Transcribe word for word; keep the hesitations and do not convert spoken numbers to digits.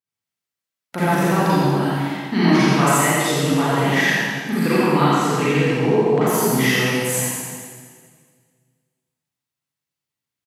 Правда, подумала, может, послать Кенни подальше? Вдруг Максу придет в голову послушивается.